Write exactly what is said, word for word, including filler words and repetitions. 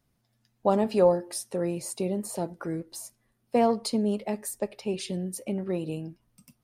One of York's three student subgroups failed to meet expectations in reading.